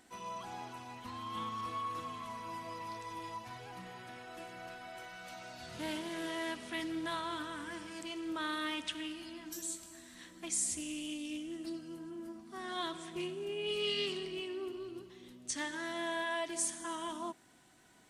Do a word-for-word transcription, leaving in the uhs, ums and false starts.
Every night in my dreams I see you, I feel you, that is how